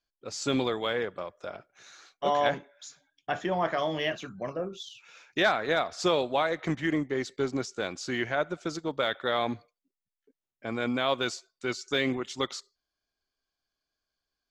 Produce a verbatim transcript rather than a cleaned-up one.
a similar way about that. Okay. Um, I feel like I only answered one of those. Yeah, yeah. So why a computing-based business then? So you had the physical background, and then now this this thing which looks